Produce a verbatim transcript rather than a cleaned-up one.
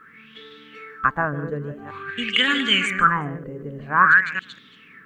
Patanjali, il grande esponente del Raja